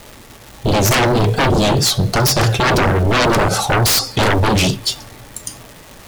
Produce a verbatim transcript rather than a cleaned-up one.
Les armées alliées sont encerclées dans le nord de la France et en Belgique.